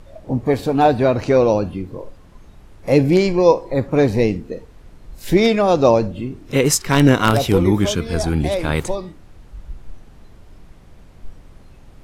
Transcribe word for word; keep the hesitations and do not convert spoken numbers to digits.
un personaggio archeologico. È vivo e presente. Fino ad oggi. Er ist keine archäologische Persönlichkeit.